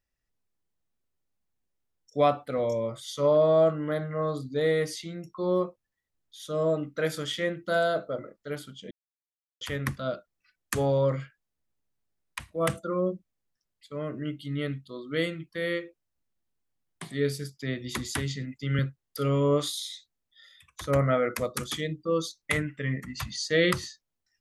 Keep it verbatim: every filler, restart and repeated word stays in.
cuatro son menos de cinco, son trescientos ochenta, espérame, trescientos ochenta por cuatro, son mil quinientos veinte, si es este dieciséis centímetros, son, a ver, cuatrocientos entre dieciséis,